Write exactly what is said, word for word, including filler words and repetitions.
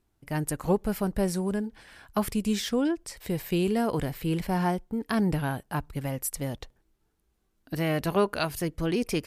Eine ganze Gruppe von Personen, auf die die Schuld für Fehler oder Fehlverhalten anderer abgewälzt wird. Der Druck auf die Politik